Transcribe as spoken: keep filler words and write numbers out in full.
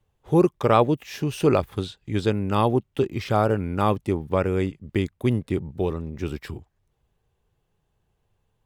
ہُر کرٛاوُت چھُ سُہ لفٕظ یُس زَن ناوُت تہٕ اِشارٕ ناوتِ ورٲے بیٚیہِ کُنہِ تہِ بولُن جُزٕ چھُ۔